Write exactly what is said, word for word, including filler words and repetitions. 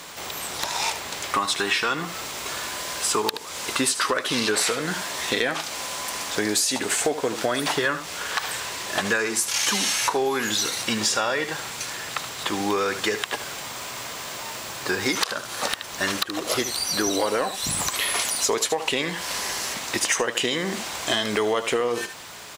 translation. So it is tracking the sun here. So you see the focal point here, and there is two coils inside to uh, get the heat and to hit the water. So it's working, it's tracking, and the water